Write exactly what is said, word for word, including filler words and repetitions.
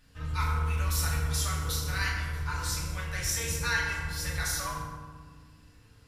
A Jubilosa le pasó algo extraño. A los cincuenta y seis años se casó.